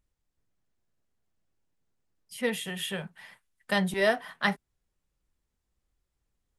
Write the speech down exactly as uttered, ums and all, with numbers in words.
确实是，感觉哎。